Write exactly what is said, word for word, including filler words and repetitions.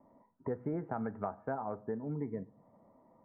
Der See sammelt Wasser aus den umliegenden